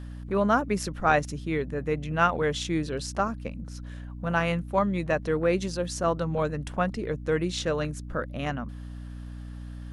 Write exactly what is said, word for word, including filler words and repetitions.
You will not be surprised to hear that they do not wear shoes or stockings, when I inform you that their wages are seldom more than twenty or thirty shillings per annum.